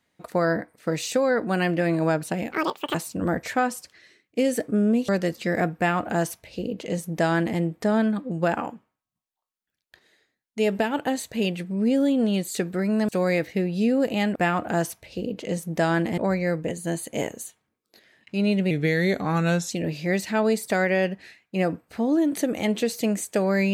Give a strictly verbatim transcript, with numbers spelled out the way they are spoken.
for for sure when I'm doing a website audit for customer trust is make sure that your About Us page is done and done well. The About Us page really needs to bring the story of who you and About Us page is done and or your business is. You need to be very honest. You know, here's how we started. You know, pull in some interesting stories.